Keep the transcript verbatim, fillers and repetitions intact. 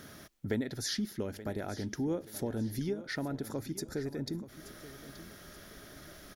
Wenn etwas schiefläuft bei der Agentur, fordern wir, charmante Frau Vizepräsidentin,